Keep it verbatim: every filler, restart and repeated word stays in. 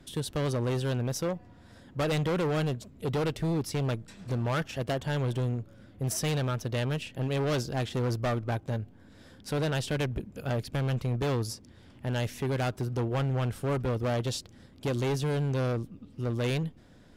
Two spells, a laser and the missile. But in Dota one, it, in Dota two, it seemed like the March at that time was doing insane amounts of damage, and it was actually it was bugged back then. So then I started uh, experimenting builds, and I figured out the, the one one four build where I just get laser in the, the lane,